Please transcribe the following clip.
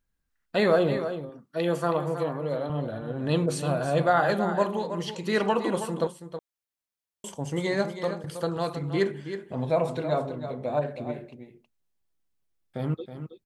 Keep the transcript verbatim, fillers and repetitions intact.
ايوه ايوه ايوه ايوه فاهمك، ممكن يعملوا اعلان ولا اعلانين، بس ه- هيبقى عائدهم برضو مش كتير برضو. بس انت بص، خمسمية جنيه ده تضطر تستنى وقت كبير لما تعرف ترجع ب- ب- بعائد كبير. فاهمني؟